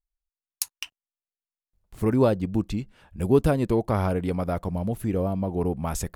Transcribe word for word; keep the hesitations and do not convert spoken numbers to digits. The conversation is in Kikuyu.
bũrũri wa Djibouti nĩguo ũtanyĩtwo gũkaharĩria mathako ma mũbira wa magũrũ ma